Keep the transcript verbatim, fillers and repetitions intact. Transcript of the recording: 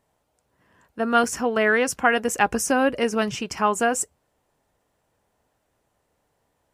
The most hilarious part of this episode is when she tells us